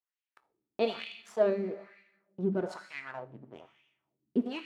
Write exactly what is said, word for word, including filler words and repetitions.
Anyway, so you've got to stop going around over there. If you